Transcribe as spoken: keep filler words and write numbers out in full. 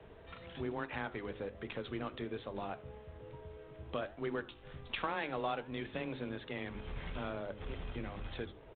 we weren't happy with it because we don't do this a lot. But we were trying a lot of new things in this game, uh, you know, to